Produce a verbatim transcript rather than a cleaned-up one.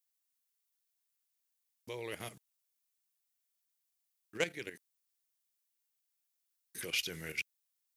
bowling hat, regular customers